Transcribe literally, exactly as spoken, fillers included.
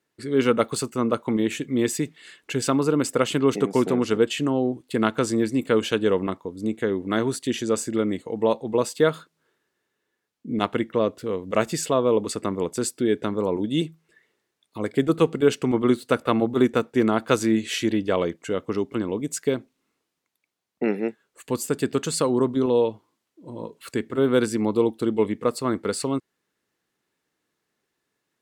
vieš, ako sa to tam tako miesi, čo je samozrejme strašne dôležité kvôli tomu, že väčšinou tie nákazy nevznikajú všade rovnako. Vznikajú v najhustejšie zasídlených obla- oblastiach, napríklad v Bratislave, lebo sa tam veľa cestuje, je tam veľa ľudí, ale keď do toho prídeš tú mobilitu, tak tá mobilita tie nákazy šíri ďalej, čo je akože úplne logické. Mm-hmm. V podstate to, čo sa urobilo v tej prvej verzii modelu, ktorý bol vypracovaný pre Slovensko,